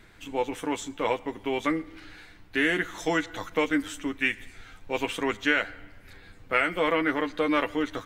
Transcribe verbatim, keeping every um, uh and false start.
боловсруулсантай холбогдуулан дээрх хууль тогтоолын төслүүдийг боловсруулжээ. Байнгын хорооны хуралдаанаар хууль